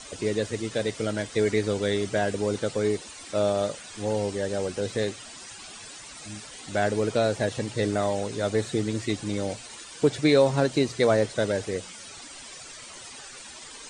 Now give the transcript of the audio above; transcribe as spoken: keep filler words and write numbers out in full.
होती है, जैसे कि करिकुलम एक्टिविटीज़ हो गई, बैट बॉल का कोई आ, वो हो गया, क्या बोलते हैं उसे, बैट बॉल का सेशन खेलना हो या फिर स्विमिंग सीखनी हो, कुछ भी हो, हर चीज़ के बाद एक्स्ट्रा पैसे।